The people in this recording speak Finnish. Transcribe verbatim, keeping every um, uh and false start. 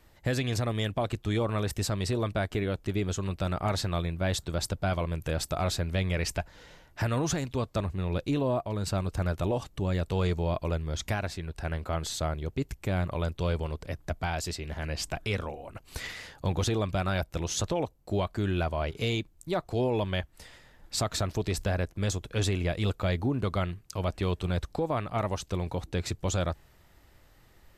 Helsingin Sanomien palkittu journalisti Sami Sillanpää kirjoitti viime sunnuntaina Arsenalin väistyvästä päävalmentajasta Arsène Wengeristä. Hän on usein tuottanut minulle iloa, olen saanut häneltä lohtua ja toivoa, olen myös kärsinyt hänen kanssaan jo pitkään, olen toivonut, että pääsisin hänestä eroon. Onko Sillanpään ajattelussa tolkkua, kyllä vai ei? Ja kolme. Saksan futistähdet Mesut Özil ja Ilkay Gundogan ovat joutuneet kovan arvostelun kohteeksi poseerat